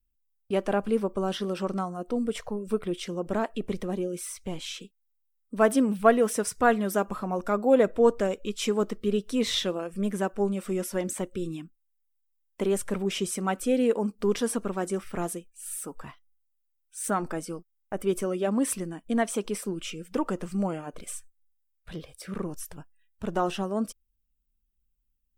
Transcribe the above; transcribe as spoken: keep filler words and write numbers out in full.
Я торопливо положила журнал на тумбочку, выключила бра и притворилась спящей. Вадим ввалился в спальню запахом алкоголя, пота и чего-то перекисшего, вмиг заполнив ее своим сопением. Треск рвущейся материи он тут же сопроводил фразой «сука». «Сам козел», — ответила я мысленно и на всякий случай, вдруг это в мой адрес. «Блядь, уродство», — продолжал он.